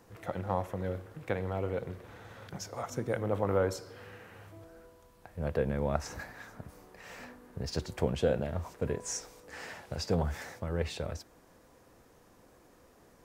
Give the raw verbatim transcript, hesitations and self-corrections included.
cut in half when they were getting him out of it. And I said, I'll have to get him another one of those. I don't know why. It's just a torn shirt now, but it's that's still my, my race shirt.